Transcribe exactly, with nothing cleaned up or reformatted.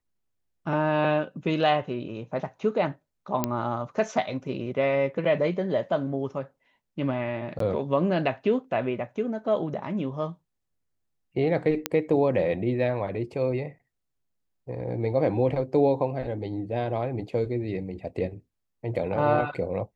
À, villa thì phải đặt trước á anh, còn, ờ, khách sạn thì ra cứ ra đấy đến lễ tân mua thôi. Nhưng mà Ờ, cũng vẫn nên đặt trước, tại vì đặt trước nó có ưu đãi nhiều hơn. ý là cái cái tour để đi ra ngoài đấy chơi ấy, ờ, mình có phải mua theo tour không hay là mình ra đó thì mình chơi cái gì thì mình trả tiền? Anh tưởng nó nó Ờ, kiểu nó